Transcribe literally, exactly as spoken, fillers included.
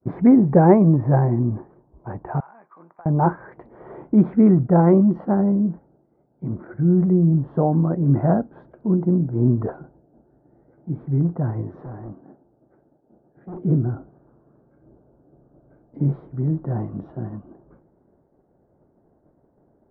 Ich will dein sein bei Tag und bei Nacht. Ich will dein sein im Frühling, im Sommer, im Herbst und im Winter. Ich will dein sein. Für immer. Ich will dein sein.